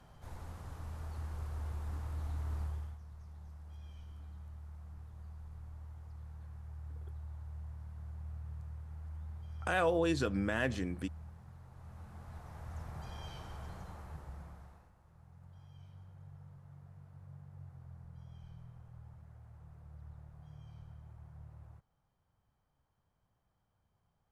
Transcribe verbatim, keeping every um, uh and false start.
I always imagined being